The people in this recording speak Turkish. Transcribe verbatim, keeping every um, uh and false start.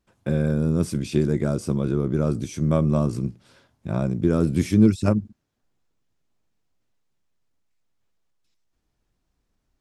Ee, Nasıl bir şeyle gelsem acaba? Biraz düşünmem lazım. Yani biraz düşünürsem